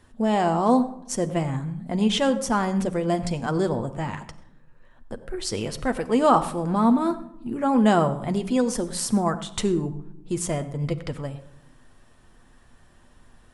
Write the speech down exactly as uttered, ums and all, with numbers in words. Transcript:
"Well," said Van, and he showed signs of relenting a little at that. "But Percy is perfectly awful, Mamma. You don't know, and he feels so smart, too," he said vindictively.